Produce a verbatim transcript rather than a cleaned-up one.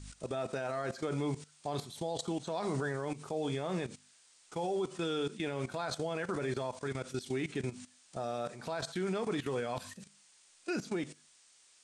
about that. All right, let's go ahead and move on to some small school talk. We're bringing our own Cole Young. And Cole, with the, you know, in class one, everybody's off pretty much this week. And uh, in class two, nobody's really off this week.